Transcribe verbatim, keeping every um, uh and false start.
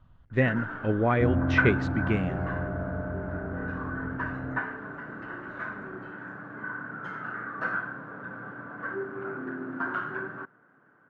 Then a wild chase began.